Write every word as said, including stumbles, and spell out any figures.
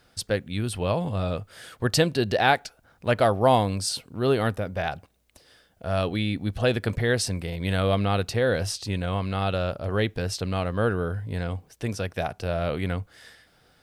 Expect you as well. Uh, we're tempted to act like our wrongs really aren't that bad. Uh, we we play the comparison game. You know, I'm not a terrorist. You know, I'm not a, a rapist. I'm not a murderer. You know, things like that. Uh, you know,